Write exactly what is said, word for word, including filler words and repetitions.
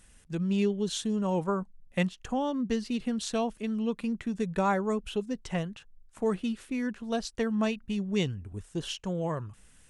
The meal was soon over, and Tom busied himself in looking to the guy ropes of the tent, for he feared lest there might be wind with the storm.